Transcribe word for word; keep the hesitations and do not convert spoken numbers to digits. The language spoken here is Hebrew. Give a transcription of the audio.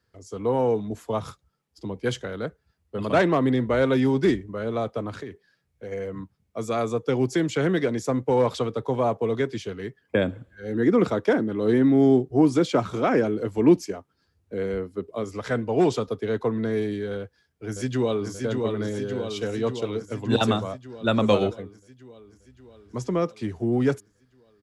אז זה לא מופרך, זאת אומרת, יש כאלה, והם עדיין מאמינים באל היהודי, באל התנ"כי. אז, אז התירוצים שהם יגידו, אני שם פה עכשיו את הכובע האפולוגטי שלי, כן. הם יגידו לך, כן, אלוהים הוא, הוא זה שאחראי על אבולוציה, אז לכן ברור שאתה תראה כל מיני רזידואל, רזידואל, שאריות של אבולוציה. למה? למה ברור? מה זאת אומרת? כי הוא יצ...